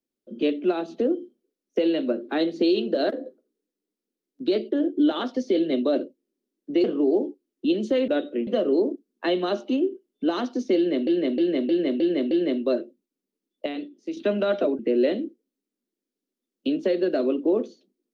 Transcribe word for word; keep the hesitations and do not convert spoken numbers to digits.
get last cell number. I am saying that get last cell number. The row inside dot print the row. I am asking last cell number, number, number, number, number, number, and system dot out ln inside the double quotes